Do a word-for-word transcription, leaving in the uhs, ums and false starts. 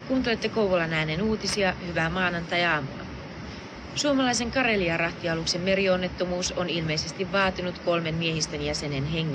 Kuuntelette Kouvolan äänen uutisia, hyvää maanantai-aamua. Suomalaisen Karelia-rahtialuksen merionnettomuus on ilmeisesti vaatinut kolmen miehistön jäsenen hengen.